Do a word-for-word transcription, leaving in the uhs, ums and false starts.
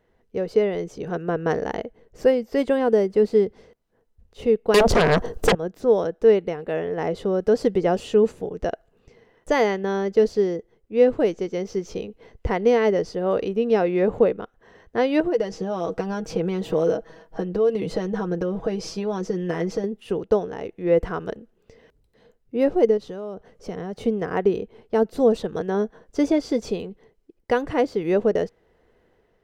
有些人喜欢慢慢来，所以最重要的就是去观察怎么做对两个人来说都是比较舒服的。再来呢，就是约会这件事情，谈恋爱的时候一定要约会嘛。那约会的时候，刚刚前面说了，很多女生她们都会希望是男生主动来约她们。约会的时候想要去哪里，要做什么呢？这些事情刚开始约会的